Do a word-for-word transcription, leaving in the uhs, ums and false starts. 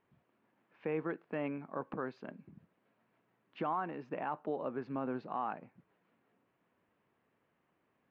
Favorite thing or person? John is the apple of his mother's eye.